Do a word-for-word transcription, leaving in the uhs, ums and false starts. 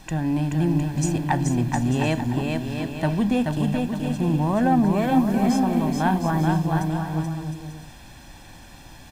toll ne lim ci àdduna bi yépp te bu dekkee ci mbooloom Yonent bi sallallahu alayhi wa sallam